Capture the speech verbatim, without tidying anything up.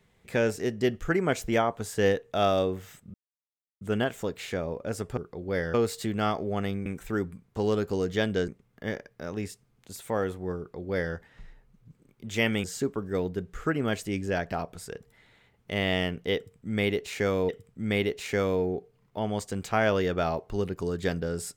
because it did pretty much the opposite of the Netflix show, as opposed to not wanting through political agenda, at least as far as we're aware. Jamming Supergirl did pretty much the exact opposite, and it made it show it made it show almost entirely about political agendas